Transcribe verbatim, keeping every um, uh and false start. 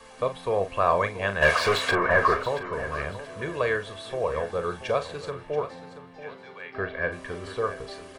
Subsoil plowing and access to agricultural land, new layers of soil that are just as important are added to the surface.